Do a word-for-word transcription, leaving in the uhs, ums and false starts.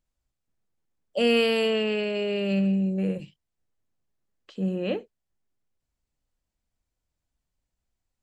Eh, ¿qué?